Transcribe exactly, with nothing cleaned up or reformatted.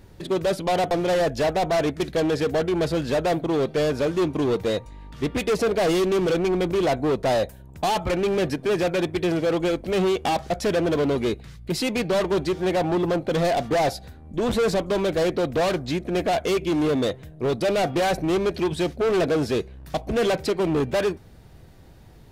को दस बारह पंद्रह या ज्यादा बार रिपीट करने से बॉडी मसल ज्यादा इंप्रूव होते हैं, जल्दी इंप्रूव होते हैं। रिपीटेशन का ये नियम रनिंग में भी लागू होता है। आप रनिंग में जितने ज्यादा रिपीटेशन करोगे उतने ही आप अच्छे रनर बनोगे। किसी भी दौड़ को जीतने का मूल मंत्र है अभ्यास। दूसरे शब्दों में कहें तो दौड़ जीतने का एक ही नियम है, रोजाना अभ्यास, नियमित रूप से, पूर्ण लगन से अपने लक्ष्य को निर्धारित